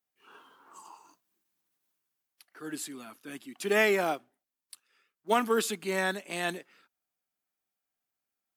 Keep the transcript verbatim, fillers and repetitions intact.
Courtesy laugh. Thank you. Today, uh, one verse again, and